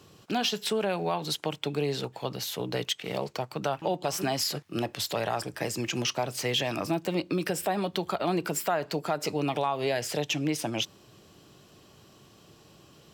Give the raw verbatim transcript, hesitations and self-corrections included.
Naše cure u autosportu grizu ko da su dečki, jel? Tako da opasne su. Ne postoji razlika između muškarca i žena. Znate, mi, mi kad stavimo tu, oni kad stave tu kacigu na glavu, ja je srećom nisam još